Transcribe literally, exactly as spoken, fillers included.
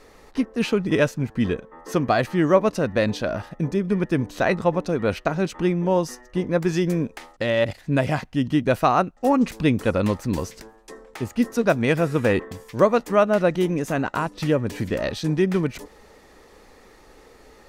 gibt es schon die ersten Spiele. Zum Beispiel Roboter Adventure, in dem du mit dem kleinen Roboter über Stachel springen musst, Gegner besiegen, äh, naja, gegen Gegner fahren und Springbretter nutzen musst. Es gibt sogar mehrere Welten. Robot Runner dagegen ist eine Art Geometry Dash, in dem du mit